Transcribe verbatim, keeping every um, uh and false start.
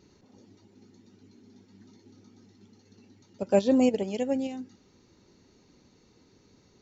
Покажи мои бронирования.